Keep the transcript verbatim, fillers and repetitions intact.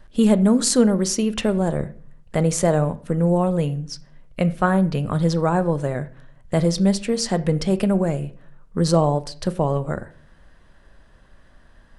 He had no sooner received her letter than he set out for New Orleans, and finding on his arrival there that his mistress had been taken away, resolved to follow her.